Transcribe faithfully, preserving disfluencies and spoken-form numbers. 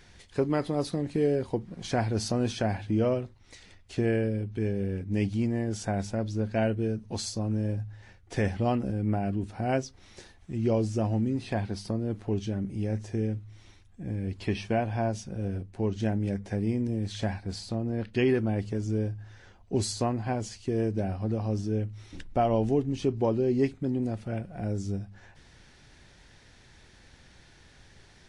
خدمتتون عرض کنم که خب شهرستان شهریار که به نگین سرسبز غرب استان تهران معروف هست، یازدهمین شهرستان پرجمعیت کشور هست، پرجمعیت ترین شهرستان غیر مرکز استان هست که در حال حاضر برآورد میشه بالای یک میلیون نفر از